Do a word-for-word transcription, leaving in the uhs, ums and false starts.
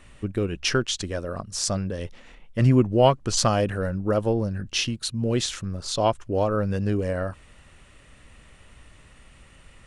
would go to church together on Sunday, and he would walk beside her and revel in her cheeks moist from the soft water and the new air.